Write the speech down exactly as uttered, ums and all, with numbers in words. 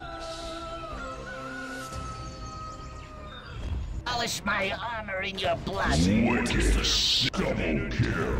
Polish my armor in your blood. Wicked double kill.